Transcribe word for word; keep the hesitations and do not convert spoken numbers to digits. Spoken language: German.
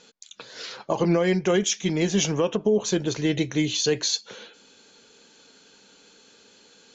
Auch im neuen deutsch-chinesischen Wörterbuch sind es lediglich sechs